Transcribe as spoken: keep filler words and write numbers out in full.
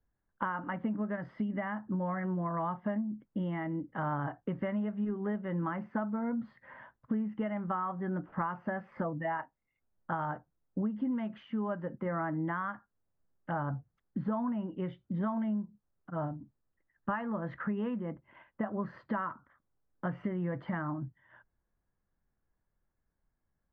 Um, I think we're going to see that more and more often. And uh, if any of you live in my suburbs, please get involved in the process so that uh, we can make sure that there are not uh, zoning ish, zoning uh, bylaws created that will stop a city or town